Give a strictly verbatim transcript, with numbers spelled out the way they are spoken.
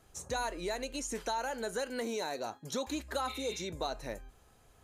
Star यानी कि सितारा नजर नहीं आएगा, जो कि काफी अजीब बात है।